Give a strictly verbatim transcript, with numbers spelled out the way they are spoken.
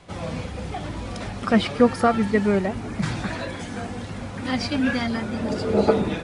Kaşık yoksa bizde böyle. Her şeyi mi değerlendiriyorsunuz?